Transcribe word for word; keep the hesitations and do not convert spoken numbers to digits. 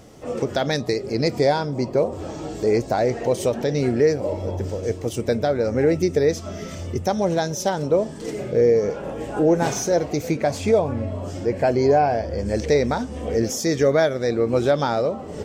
Justamente en este ámbito de esta Expo Sostenible, o Expo Sustentable dos mil veintitrés, estamos lanzando eh, una certificación de calidad en el tema, el sello verde lo hemos llamado,